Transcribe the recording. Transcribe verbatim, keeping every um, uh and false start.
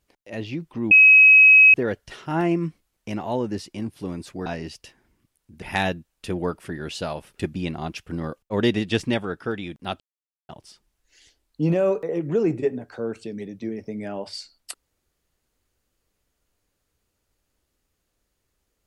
As you grew, was there a time in all of this influence where you had to work for yourself to be an entrepreneur, or did it just never occur to you not to do anything else? You know, it really didn't occur to me to do anything else.